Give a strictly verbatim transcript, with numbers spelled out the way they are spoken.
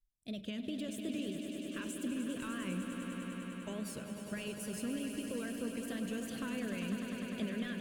And it can't be just the D, it has to be the I also, right? So so many people are focused on just hiring, and they're not